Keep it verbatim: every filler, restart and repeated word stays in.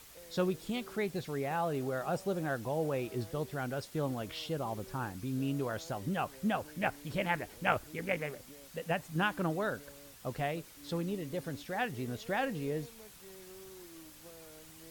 So we can't create this reality where us living our goal way is built around us feeling like shit all the time, being mean to ourselves. No, no, no, you can't have that. No, you're, you're, you're. That's not going to work, okay? So we need a different strategy, and the strategy is